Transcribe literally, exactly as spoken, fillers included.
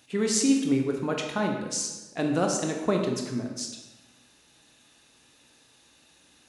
He received me with much kindness, and thus an acquaintance commenced.